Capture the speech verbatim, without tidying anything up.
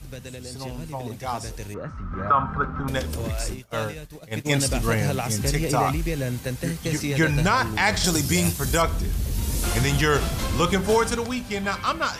بدل الانشغال بالانتخابات الرئاسية. وإيطاليا تؤكد أن بعثتها العسكرية إلى ليبيا لن تنتهك سيادتها. You're not actually being productive. And then you're looking forward to the weekend. Now, I'm not,